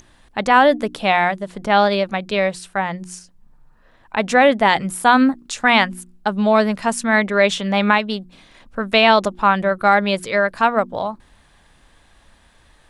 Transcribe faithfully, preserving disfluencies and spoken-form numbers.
I doubted the care, the fidelity of my dearest friends. I dreaded that in some trance of more than customary duration they might be prevailed upon to regard me as irrecoverable.